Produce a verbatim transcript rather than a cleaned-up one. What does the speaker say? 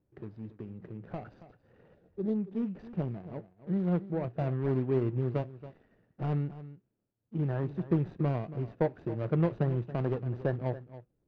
because he's being concussed. And then Giggs came out, and you know what I found really weird, and he was like, um, you know, he's just being smart, he's foxing. Like, I'm not saying he's trying to get them sent off